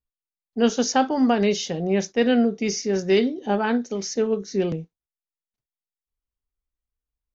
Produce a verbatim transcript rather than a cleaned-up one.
No se sap on va néixer ni es tenen notícies d'ell abans del seu exili.